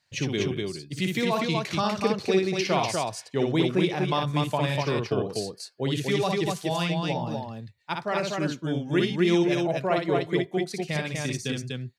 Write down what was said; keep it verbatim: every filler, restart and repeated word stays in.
builders. If you feel like you can't completely trust your weekly and monthly financial reports, or you feel like you're flying blind, Apparatus will rebuild and operate your QuickBooks accounting system